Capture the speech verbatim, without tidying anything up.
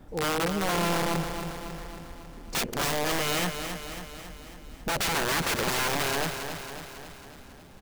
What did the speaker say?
โอ้ยเจ็ดวันแล้วนะมีปัญหาเจ็ดวันแล้วนะ